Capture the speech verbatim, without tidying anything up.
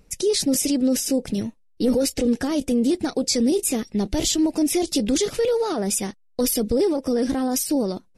розкішну срібну сукню. Його струнка й тендітна учениця на першому концерті дуже хвилювалася, особливо коли грала соло.